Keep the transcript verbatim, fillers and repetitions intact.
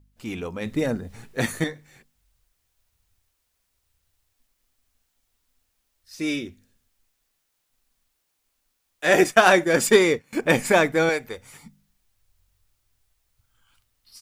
Kilo, ¿me entiendes? Sí, exacto, sí, exactamente.